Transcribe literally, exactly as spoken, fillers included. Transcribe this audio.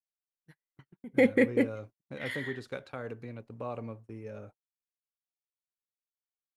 Yeah, we, uh I I think we just got tired of being at the bottom of the, uh